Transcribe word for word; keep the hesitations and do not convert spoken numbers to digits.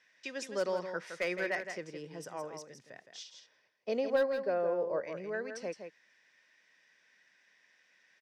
She was little, her favorite activity has always been fetch. Anywhere we go or anywhere we take